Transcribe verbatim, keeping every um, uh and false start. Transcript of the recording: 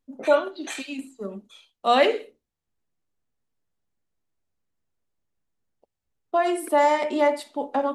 Tão difícil. Oi? Pois é, e é tipo, é uma